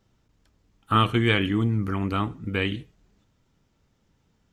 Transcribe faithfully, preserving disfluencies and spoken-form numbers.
un rue Alioune Blondin Bey